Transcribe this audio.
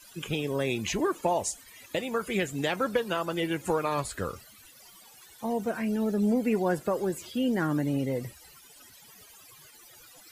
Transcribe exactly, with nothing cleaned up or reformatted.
Kane Lane. True or false? Eddie Murphy has never been nominated for an Oscar. Oh, but I know the movie was, but was he nominated?